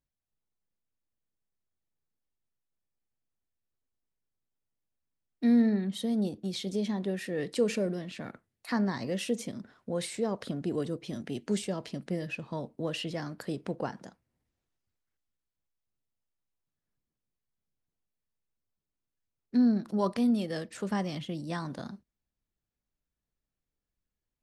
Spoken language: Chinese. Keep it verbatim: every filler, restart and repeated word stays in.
嗯，所以你你实际上就是就事儿论事儿，看哪一个事情我需要屏蔽我就屏蔽，不需要屏蔽的时候，我实际上可以不管的。嗯，我跟你的出发点是一样的。